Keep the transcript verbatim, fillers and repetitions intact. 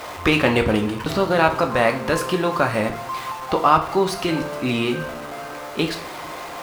पे करने पड़ेंगे। दोस्तों अगर आपका बैग दस किलो का है तो आपको उसके लिए एक